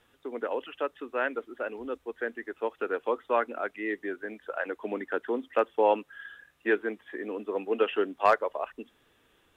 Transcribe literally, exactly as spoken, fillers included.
der Autostadt zu sein. Das ist eine hundertprozentige Tochter der Volkswagen A G. Wir sind eine Kommunikationsplattform. Hier sind in unserem wunderschönen Park auf achtundzwanzig